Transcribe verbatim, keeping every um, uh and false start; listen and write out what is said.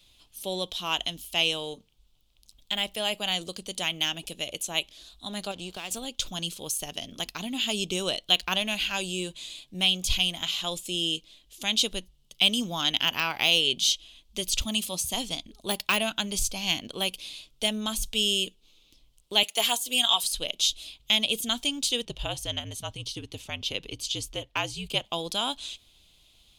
fall apart and fail. And I feel like when I look at the dynamic of it, it's like, oh my God, you guys are like twenty-four seven. Like, I don't know how you do it. Like, I don't know how you maintain a healthy friendship with anyone at our age that's twenty-four seven. Like, I don't understand. Like, there must be, like, there has to be an off switch. And it's nothing to do with the person and it's nothing to do with the friendship. It's just that as you get older,